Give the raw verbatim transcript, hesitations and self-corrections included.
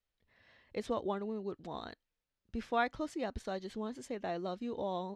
It's what Wonder Woman would want. Before I close the episode, I just wanted to say that I love you all,